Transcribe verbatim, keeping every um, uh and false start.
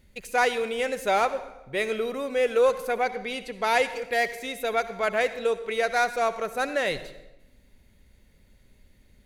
Rickshaw union सब बेंगलुरु में लोक सभक बीच बाइक टैक्सी सभक बढ़ैत लोकप्रियता सँ प्रसन्न अछि।